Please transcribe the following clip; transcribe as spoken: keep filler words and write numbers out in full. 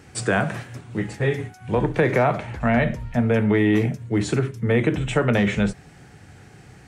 step, we take a little pickup, right? And then we, we sort of make a determination as